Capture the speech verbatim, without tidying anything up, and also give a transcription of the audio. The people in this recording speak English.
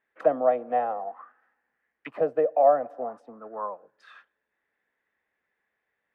them right now because they are influencing the world.